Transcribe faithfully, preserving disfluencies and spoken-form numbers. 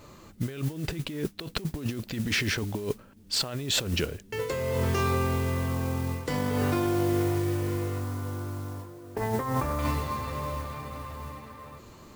Melbourne থেকে তথ্য প্রযুক্তি বিশেষজ্ঞ সানি সঞ্জয়।